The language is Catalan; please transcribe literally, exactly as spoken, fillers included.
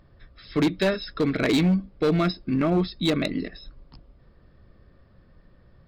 Fruites com raïm, pomes, nous i ametlles.